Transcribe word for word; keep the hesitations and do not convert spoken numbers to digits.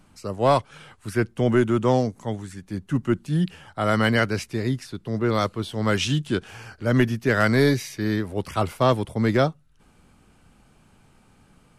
savoir, vous êtes tombé dedans quand vous étiez tout petit, à la manière d'Astérix, tombé dans la potion magique. La Méditerranée, c'est votre alpha, votre oméga ?